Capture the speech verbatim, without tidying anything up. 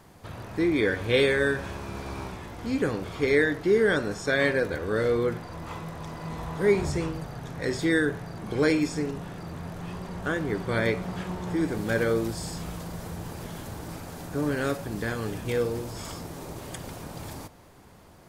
Through your hair. You don't care. Deer on the side of the road, grazing as you're blazing on your bike through the meadows, going up and down hills.